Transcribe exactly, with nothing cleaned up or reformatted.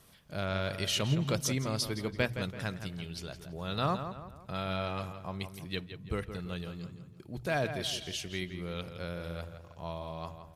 Uh, és a munka címe az pedig a Batman Continues lett volna, uh, amit ugye Burton nagyon utált, és, és végül uh, a